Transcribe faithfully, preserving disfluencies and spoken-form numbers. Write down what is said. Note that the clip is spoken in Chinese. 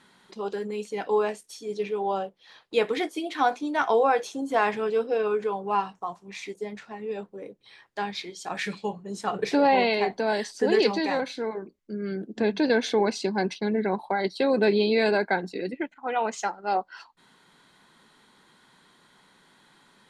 头的那些 O S T， 就是我也不是经常听，但偶尔听起来的时候就会有一种哇，仿佛时间穿越回当时小时候很小的时候。对对，所以这就是嗯，对，这就是我喜欢听这种怀旧的音乐的感觉，就是它会让我想到。